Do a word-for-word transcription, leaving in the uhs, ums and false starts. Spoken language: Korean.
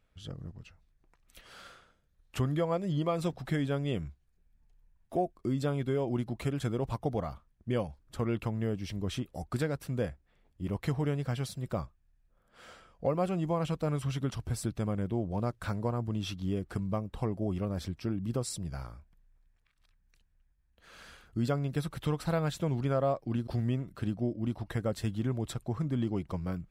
시작을 해보죠. 존경하는 이만석 국회의장님, 꼭 의장이 되어 우리 국회를 제대로 바꿔보라 며 저를 격려해 주신 것이 엊그제 같은데 이렇게 호련히 가셨습니까? 얼마 전 입원하셨다는 소식을 접했을 때만 해도 워낙 강건한 분이시기에 금방 털고 일어나실 줄 믿었습니다. 의장님께서 그토록 사랑하시던 우리나라, 우리 국민, 그리고 우리 국회가 제기를 못 찾고 흔들리고 있건만